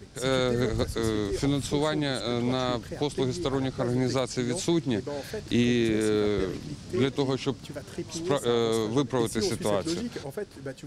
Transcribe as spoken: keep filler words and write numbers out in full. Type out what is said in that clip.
Фінансування на послуги сторонніх організацій відсутні, і для того, щоб виправити ситуацію.